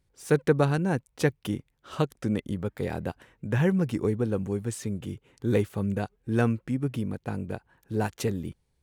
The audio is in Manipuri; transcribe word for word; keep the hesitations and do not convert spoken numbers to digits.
ꯁꯇꯚꯥꯍꯅ ꯆꯛꯀꯤ ꯍꯛꯇꯨꯅ ꯏꯕ ꯀꯌꯥꯗ ꯙꯔꯃꯒꯤ ꯑꯣꯏꯕ ꯂꯝꯕꯣꯏꯕꯁꯤꯡꯒꯤ ꯂꯩꯐꯝꯗ ꯂꯝ ꯄꯤꯕꯒꯤ ꯃꯇꯥꯡꯗ ꯂꯥꯆꯜꯂꯤ꯫